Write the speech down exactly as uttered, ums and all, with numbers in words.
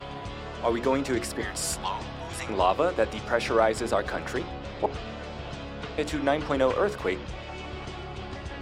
Are we going to experience slow oozing lava that depressurizes our country? Or magnitude nine point oh earthquake